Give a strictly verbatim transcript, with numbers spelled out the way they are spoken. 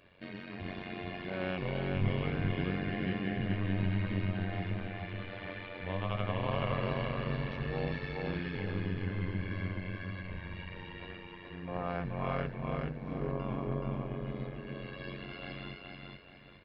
My heart, heart, heart.